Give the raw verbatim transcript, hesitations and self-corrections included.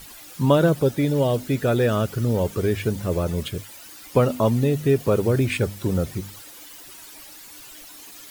મારા પતિનું આવતીકાલે આંખનું ઓપરેશન થવાનું છે, પણ અમને તે પરવડી શકતું નથી.